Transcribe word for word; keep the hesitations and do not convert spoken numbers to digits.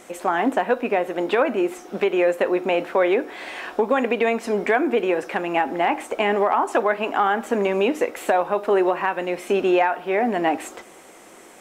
Lines. I hope you guys have enjoyed these videos that we've made for you. We're going to be doing some drum videos coming up next, and we're also working on some new music, so hopefully we'll have a new C D out here in the next